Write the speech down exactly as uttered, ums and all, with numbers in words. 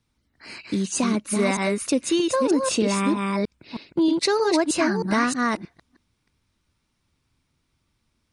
一下子就激动了起来。你争我抢的。